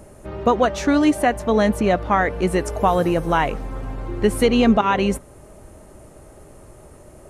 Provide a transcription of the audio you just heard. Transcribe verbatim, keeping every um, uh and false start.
But what truly sets Valencia apart is its quality of life. The city embodies